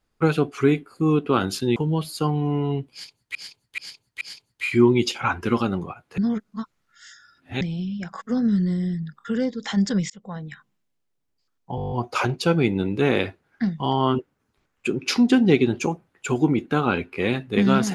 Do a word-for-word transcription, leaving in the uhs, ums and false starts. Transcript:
그래서 브레이크도 안 쓰니 소모성 비용이 잘 안 들어가는 것 같아. 안 오르나? 해- 네. 야, 그러면은 그래도 단점이 있을 거 아니야. 어, 단점이 있는데, 응. 어, 좀 충전 얘기는 좀, 조금 이따가 할게. 내가 음.